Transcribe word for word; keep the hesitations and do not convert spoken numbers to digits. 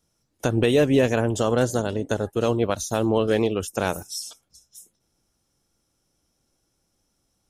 També hi havia grans obres de la literatura universal molt ben il·lustrades.